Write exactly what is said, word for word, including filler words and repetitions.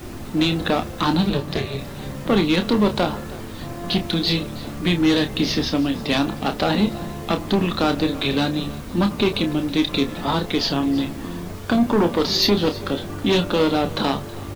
नींद का आनंद लेते हैं। पर यह तो बता कि तुझे भी मेरा किसी समय ध्यान आता है? अब्दुल कादिर गिलानी मक्के के मंदिर के द्वार के सामने कंकड़ों पर सिर रखकर यह कह रहा था।